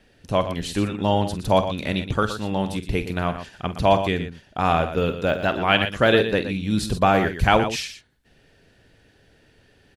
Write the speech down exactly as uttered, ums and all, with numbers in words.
I'm talking your student loans. I'm talking any personal loans you've taken out. I'm talking uh, the, the that line of credit that you use to buy your couch.